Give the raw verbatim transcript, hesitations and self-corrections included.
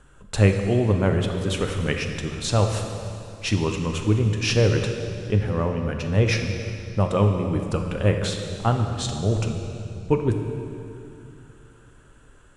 take all the merit of this reformation to herself. She was most willing to share it, in her own imagination, not only with Doctor X and Mister Morton, but with